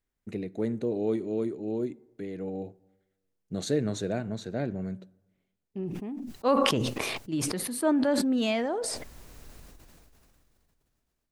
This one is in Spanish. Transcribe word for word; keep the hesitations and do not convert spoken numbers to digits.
que le cuento hoy, hoy, hoy, pero no sé, no se da, no se da el momento. Ujú. Ok, listo. Estos son dos miedos